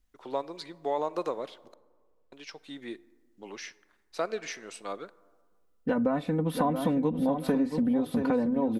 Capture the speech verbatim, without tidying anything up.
kullandığımız gibi bu alanda da var. Bence çok iyi bir buluş. Sen ne düşünüyorsun abi? Ya ben şimdi bu Samsung'un Note serisi biliyorsun kalemli oluyor.